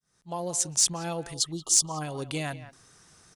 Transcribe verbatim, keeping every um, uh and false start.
Mollison smiled his weak smile again.